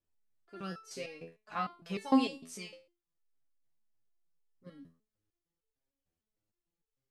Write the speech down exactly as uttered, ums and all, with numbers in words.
그렇지. 강, 개성이 있지. 음.